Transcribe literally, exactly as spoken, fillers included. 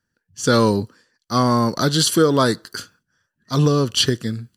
So um, I just feel like I love chicken.